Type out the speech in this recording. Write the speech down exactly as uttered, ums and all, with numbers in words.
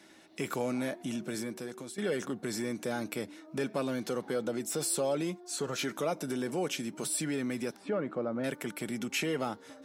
e con il Presidente del Consiglio e il Presidente anche del Parlamento Europeo David Sassoli. Sono circolate delle voci di possibili mediazioni con la Merkel che riduceva